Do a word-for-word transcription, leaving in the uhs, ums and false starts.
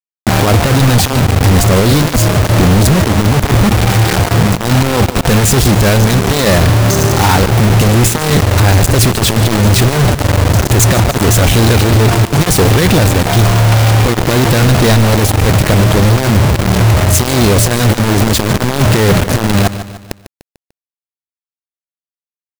Cuarta dimensión en estado yin, lo mismo, lo mismo no pertenece literalmente a, a, como quien dice, a esta situación tridimensional. Te escapas de esas reglas, reglas o reglas de aquí, por lo cual literalmente ya no eres prácticamente un humano. Sí, o sea, como les mencioné también que en la